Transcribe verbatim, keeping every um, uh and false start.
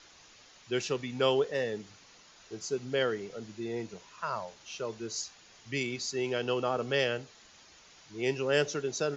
there shall be no end. Then said Mary unto the angel, How shall this be, seeing I know not a man? And the angel answered and said